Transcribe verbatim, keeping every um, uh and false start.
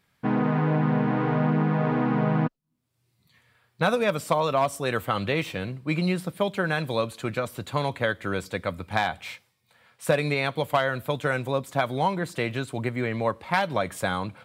Now that we have a solid oscillator foundation, we can use the filter and envelopes to adjust the tonal characteristic of the patch. Setting the amplifier and filter envelopes to have longer stages will give you a more pad-like sound